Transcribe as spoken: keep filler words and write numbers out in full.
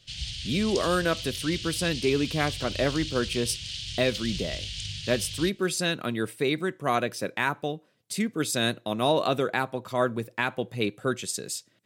You earn up to three percent daily cash on every purchase every day. That's three percent on your favorite products at Apple, two percent on all other Apple Card with Apple Pay purchases.